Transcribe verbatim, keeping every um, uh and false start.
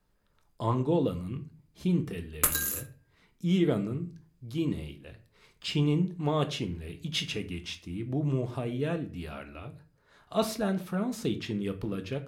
Angola'nın Hint elleriyle, İran'ın Gine ile, Çin'in Maçin'le iç içe geçtiği bu muhayyel diyarlar, aslen Fransa için yapılacak